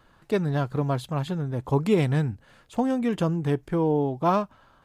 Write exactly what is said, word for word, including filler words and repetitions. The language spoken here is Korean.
겠느냐 그런 말씀을 하셨는데 거기에는 송영길 전 대표가